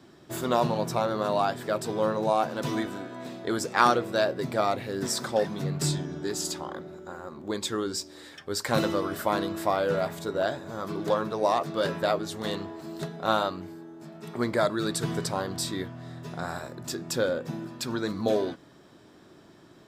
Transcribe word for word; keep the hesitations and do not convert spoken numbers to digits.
Phenomenal time in my life, got to learn a lot, and I believe that it was out of that that God has called me into this time. Um, winter was was kind of a refining fire after that. Um, learned a lot, but that was when um, when God really took the time to uh, to, to to really mold.